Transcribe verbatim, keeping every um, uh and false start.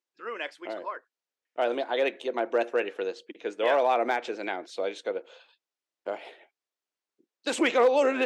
through next week's All right. card. All right, let me. I got to get my breath ready for this because there yeah. are a lot of matches announced. So I just got to. All right. This week on Loaded